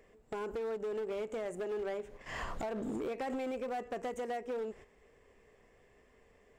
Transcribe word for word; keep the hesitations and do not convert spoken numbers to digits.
वहाँ पे वो दोनों गए थे, हस्बैंड एंड वाइफ, और एक आध महीने के बाद पता चला कि